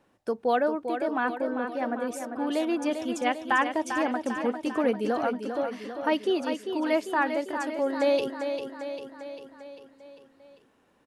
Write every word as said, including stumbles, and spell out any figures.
তো পরবর্তীতে মা করলো কি আমাদের স্কুলেরই যে টিচার তার কাছে আমাকে ভর্তি করে দিল। তো হয় কি যে স্কুলের স্যারদের কাছে পড়লে